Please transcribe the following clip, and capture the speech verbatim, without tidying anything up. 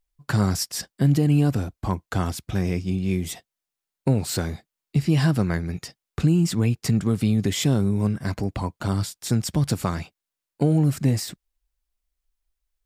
podcasts and any other podcast player you use. Also, if you have a moment, please rate and review the show on Apple Podcasts and Spotify. All of this